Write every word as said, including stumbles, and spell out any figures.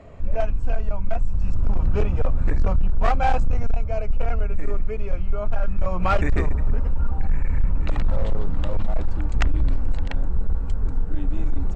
You gotta tell your messages through a video. So if you bum ass niggas ain't got a camera to do a video, you don't have no mic tool. no, no mic tool for you niggas, man. It's pretty easy.